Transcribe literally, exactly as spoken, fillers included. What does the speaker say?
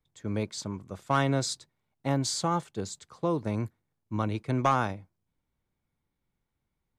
to make some of the finest and softest clothing money can buy.